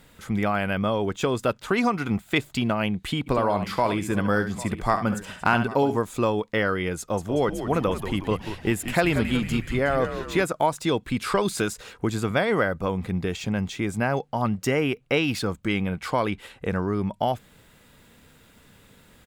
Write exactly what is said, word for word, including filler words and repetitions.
from the I N M O, which shows that three hundred fifty-nine people are on trolleys in emergency departments and overflow areas of wards. One of those people is Kelly McGee Di Piero. She has osteopetrosis, which is a very rare bone condition, and she is now on day eight of being in a trolley in a room off